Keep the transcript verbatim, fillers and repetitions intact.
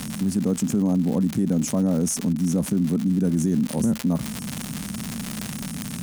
welche deutschen Filme an, wo Oli P. dann schwanger ist und dieser Film wird nie wieder gesehen. Aus, ja. Nach